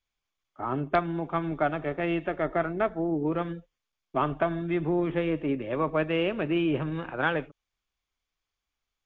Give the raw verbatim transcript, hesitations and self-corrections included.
कान्तं मुखं कनककैतककर्णपूरं स्वान्तं विभूषयति देवपदे मदीयम्. அதனால